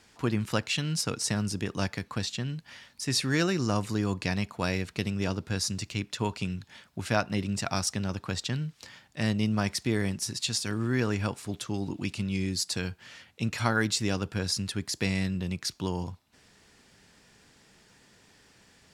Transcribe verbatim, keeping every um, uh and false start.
upward inflection, so it sounds a bit like a question. It's this really lovely organic way of getting the other person to keep talking without needing to ask another question. And in my experience, it's just a really helpful tool that we can use to encourage the other person to expand and explore.